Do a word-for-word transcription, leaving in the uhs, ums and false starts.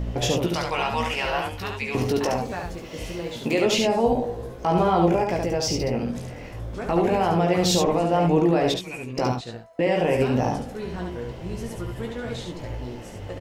sortutako lagorria da bihurtuta. Gerosiago, ama aurrak atera ziren. Aurra amaren sorbaldan burua eskuta, leher eginda.